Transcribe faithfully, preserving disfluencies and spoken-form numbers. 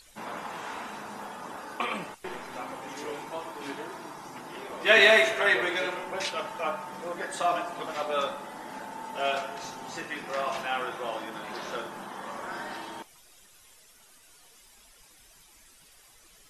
Yeah, yeah, he's great. We're going to we'll get Simon to come and have a uh, sit in for half an hour as well, you know. So.